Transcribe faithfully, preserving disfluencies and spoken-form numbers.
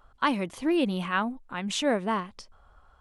I heard three anyhow, I'm sure of that.